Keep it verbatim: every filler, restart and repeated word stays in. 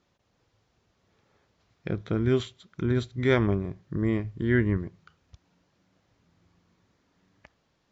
это лист лист германии ми юними